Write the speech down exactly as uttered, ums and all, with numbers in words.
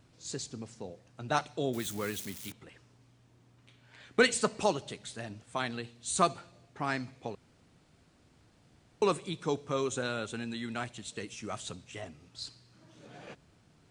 system of thought, and that always worries me deeply. But it's the politics then, finally, subprime politics. Full of eco-posers, and in the United States you have some gems.